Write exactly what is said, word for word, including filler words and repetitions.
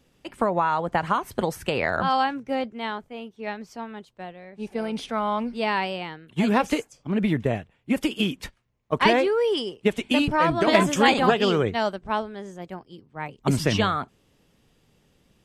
for a while with that hospital scare. Oh, I'm good now. Thank you. I'm so much better. You so. feeling strong? Yeah, I am. You I have just... to. I'm going to be your dad. You have to eat. Okay. I do eat. You have to the eat and, and drink is I don't regularly. Eat, no, the problem is, is I don't eat right. I'm it's the same junk. Way.